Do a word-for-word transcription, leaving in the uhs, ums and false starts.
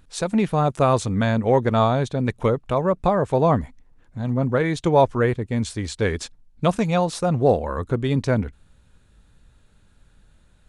seventy-five thousand men organized and equipped are a powerful army, and when raised to operate against these states, nothing else than war could be intended.